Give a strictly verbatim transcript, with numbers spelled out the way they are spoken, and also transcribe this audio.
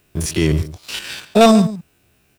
this game. Well,